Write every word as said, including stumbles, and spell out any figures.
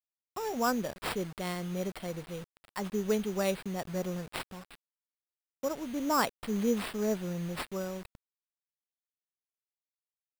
"I wonder," said Dan meditatively, as we went away from that redolent spot, "what it would be like to live forever in this world."